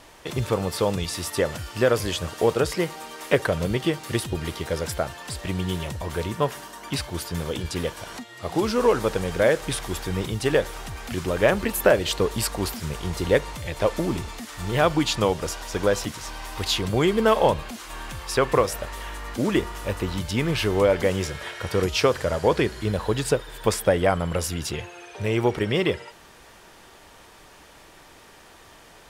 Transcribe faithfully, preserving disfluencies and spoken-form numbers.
информационные системы для различных отраслей экономики Республики Казахстан с применением алгоритмов искусственного интеллекта. Какую же роль в этом играет искусственный интеллект? Предлагаем представить, что искусственный интеллект – это улей. Необычный образ, согласитесь. Почему именно он? Все просто. Улей – это единый живой организм, который четко работает и находится в постоянном развитии. На его примере